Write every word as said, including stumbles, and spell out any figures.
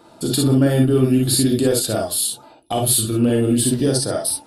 To the main building, you can see the guest house. Opposite the main building, you see the guest house.